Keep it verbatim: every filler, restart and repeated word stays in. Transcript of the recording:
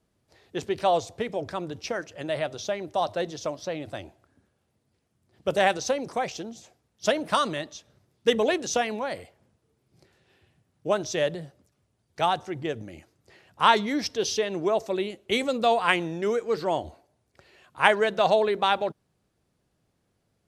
It's because people come to church and they have the same thought. They just don't say anything. But they have the same questions, same comments. They believe the same way. One said, God forgive me. I used to sin willfully even though I knew it was wrong. I read the Holy Bible